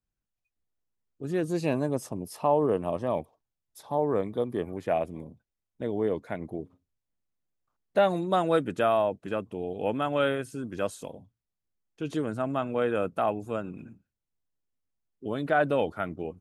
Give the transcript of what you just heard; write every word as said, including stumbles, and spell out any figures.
我记得之前那个什么超人好像有超人跟蝙蝠侠什么那个我也有看过，但漫威比较比较多，我漫威是比较熟，就基本上漫威的大部分我应该都有看过。